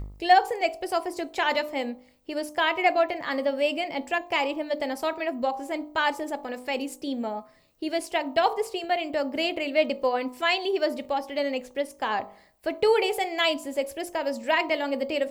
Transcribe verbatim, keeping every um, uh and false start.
Clerks in the express office took charge of him. He was carted about in another wagon. A truck carried him with an assortment of boxes and parcels upon a ferry steamer. He was trucked off the steamer into a great railway depot, and finally he was deposited in an express car. For two days and nights, this express car was dragged along at the tail of